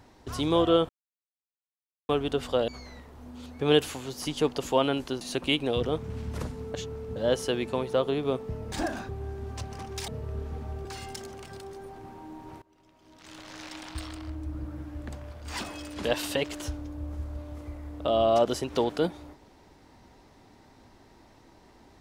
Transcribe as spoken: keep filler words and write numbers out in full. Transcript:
Jetzt Emote. Mal wieder frei. Bin mir nicht sicher, ob da vorne das ist der Gegner, oder? Scheiße, wie komme ich da rüber? Perfekt. Äh, das sind Tote.